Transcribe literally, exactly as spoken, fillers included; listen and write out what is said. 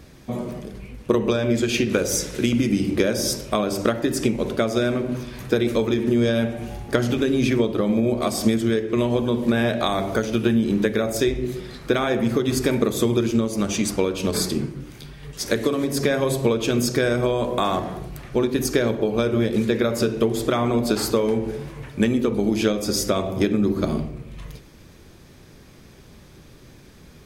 Problémy řešit bez líbivých gest, ale s praktickým odkazem, který ovlivňuje každodenní život Romů a směřuje k plnohodnotné a každodenní integraci, která je východiskem pro soudržnost naší společnosti. Z ekonomického, společenského a politického pohledu je integrace tou správnou cestou, není to bohužel cesta jednoduchá.